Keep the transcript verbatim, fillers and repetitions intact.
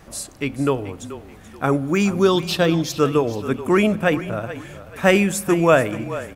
ignored. And we will change the law. The Green Paper paves the way